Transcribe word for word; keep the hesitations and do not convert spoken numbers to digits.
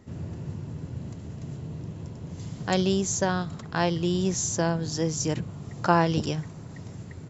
алиса алиса в зазеркалье